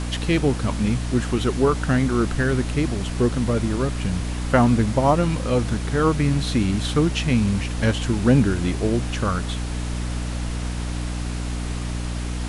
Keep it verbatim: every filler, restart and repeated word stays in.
cable company, which was at work trying to repair the cables broken by the eruption, found the bottom of the Caribbean Sea so changed as to render the old charts